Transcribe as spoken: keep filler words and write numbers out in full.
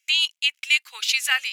ती इतली खोशी जाली.